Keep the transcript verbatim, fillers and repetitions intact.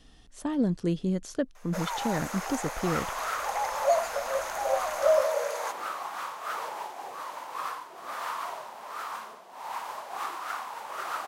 Silently he had slipped from his chair and disappeared.